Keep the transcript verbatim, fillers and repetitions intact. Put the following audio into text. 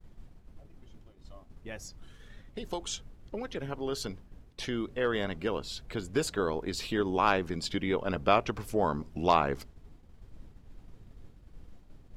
I think we should play a song. Yes. Hey, folks, I want you to have a listen to Ariana Gillis, because this girl is here live in studio and about to perform live.